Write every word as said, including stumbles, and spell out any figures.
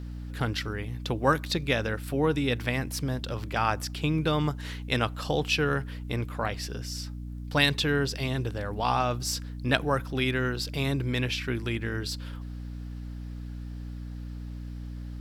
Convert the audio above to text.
country to work together for the advancement of God's kingdom in a culture in crisis. Planters and their wives, network leaders and ministry leaders